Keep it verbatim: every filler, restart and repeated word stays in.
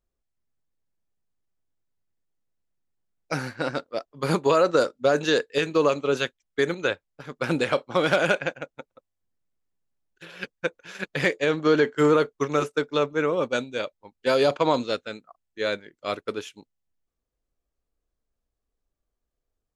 Ben- Bu arada bence en dolandıracak benim de. Ben de yapmam. En böyle kıvrak kurnaz takılan benim ama ben de yapmam. Ya yapamam zaten yani arkadaşım